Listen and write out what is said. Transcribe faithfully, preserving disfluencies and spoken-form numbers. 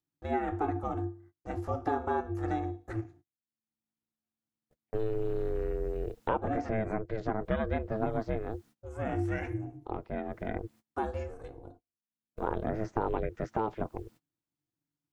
Día de parkour de puta madre. Eh... Ah, porque se rompió, se rompió los dientes o algo así, ¿no? Sí, sí. Ok, ok. Malísimo. Vale, ese estaba malito, estaba flojo.